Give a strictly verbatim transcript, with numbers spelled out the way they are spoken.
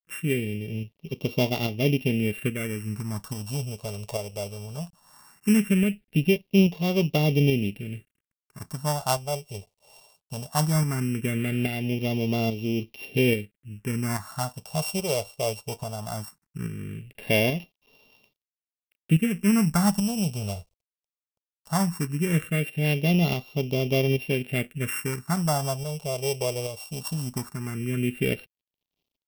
چیه اتفاق اولی که میفته بعد از اینکه ما توجیه میکنیم کار بدمونو اینه که ما دیگه این کار بد نمیدونیم. اتفاق اول این، یعنی اگر من میگم من مأمورم و معذور که به ناحق کسی رو اخراج بکنم از کار، دیگه اینو بد نمیدونم. همچه دیگه اخراج کردن افراد در درون شرکت و صرفاً بر مبنای که علیه بالادستی چیزی گفته من میام یکی